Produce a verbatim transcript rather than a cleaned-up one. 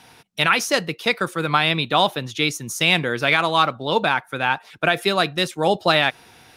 And I said the kicker for the Miami Dolphins, Jason Sanders. I got a lot of blowback for that, but I feel like this role play